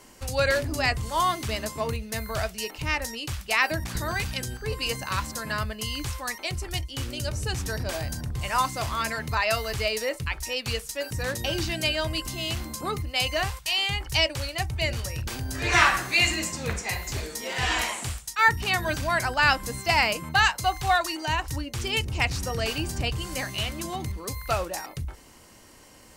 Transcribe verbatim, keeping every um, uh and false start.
Woodard, who has long been a voting member of the Academy, gathered current and previous Oscar nominees for an intimate evening of sisterhood, and also honored Viola Davis, Octavia Spencer, Asia Naomi King, Ruth Negga, and Edwina Finley. We got business to attend to. Yes! Our cameras weren't allowed to stay, but before we left, we did catch the ladies taking their annual group photo.